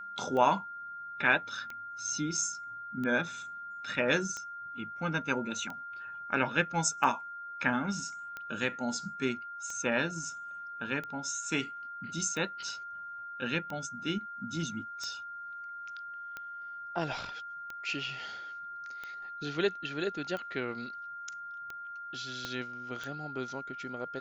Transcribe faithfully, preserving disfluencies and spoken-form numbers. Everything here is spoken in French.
trois, quatre, six, neuf, treize et point d'interrogation. Alors, réponse A, quinze, réponse B, seize, réponse C, dix-sept, réponse D, dix-huit. Alors, je, je, voulais, je voulais te dire que j'ai vraiment besoin que tu me répètes